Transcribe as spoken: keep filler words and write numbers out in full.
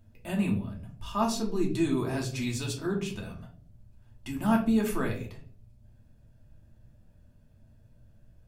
anyone possibly do as Jesus urged them? Do not be afraid.